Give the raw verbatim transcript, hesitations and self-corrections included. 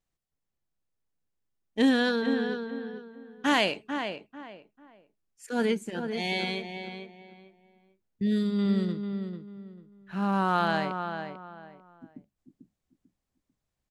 うんうんうん。はい。はい。そうですよね。うん。はーい。